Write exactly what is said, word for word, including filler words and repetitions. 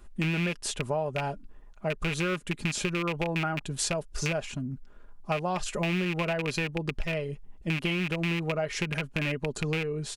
In the midst of all that, I preserved a considerable amount of self-possession. I lost only what I was able to pay, and gained only what I should have been able to lose.